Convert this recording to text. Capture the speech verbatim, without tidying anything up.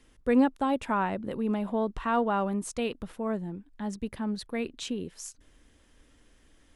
Bring up thy tribe, that we may hold powwow in state before them, as becomes great chiefs.